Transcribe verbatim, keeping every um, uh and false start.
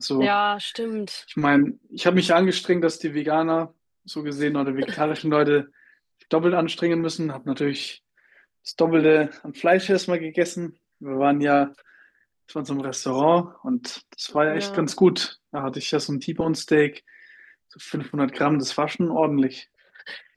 So, Ja, stimmt. ich meine, ich habe mich angestrengt, dass die Veganer so gesehen oder vegetarischen Leute sich doppelt anstrengen müssen. Habe natürlich das Doppelte an Fleisch erstmal gegessen. Wir waren ja, das war in so einem Restaurant und das war ja echt Ja. ganz gut. Da hatte ich ja so ein T-Bone Steak, so fünfhundert Gramm, das war schon ordentlich.